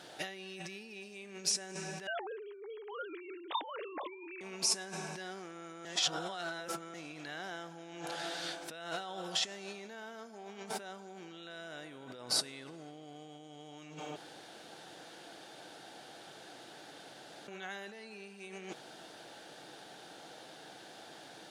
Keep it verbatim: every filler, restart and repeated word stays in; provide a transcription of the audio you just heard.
أيديهم سدا سدا وأغشيناهم فأغشيناهم فهم لا يبصرون عليهم